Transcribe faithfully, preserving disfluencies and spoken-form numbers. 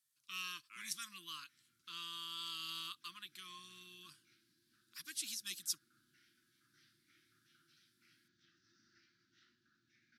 Uh, I already spent him a lot. Uh, I'm going to go... I bet you he's making some...